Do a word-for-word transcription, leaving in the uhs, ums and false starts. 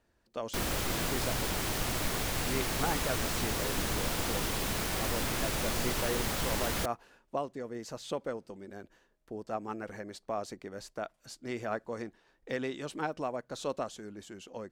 taustallisesti sisällä. Niin mä en käytä siitä ilmaisua. Mä voin käyttää siitä ilmaisua, vaikka valtioviisas sopeutuminen, puhutaan Mannerheimista, Paasikivestä, niihin aikoihin. Eli jos mä ajatellaan vaikka sotasyyllisyysoikeutta,